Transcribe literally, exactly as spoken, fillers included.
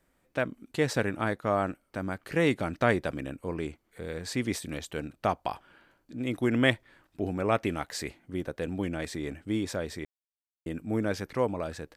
Keesarin aikaan tämä kreikan taitaminen oli sivistyneistön tapa, niin kuin me puhumme latinaksi viitaten muinaisiin viisaisiin. Niin muinaiset roomalaiset